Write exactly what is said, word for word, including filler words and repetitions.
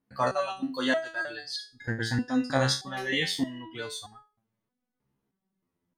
recorda un collar de perles, representant cadascuna d'elles un nucleosoma.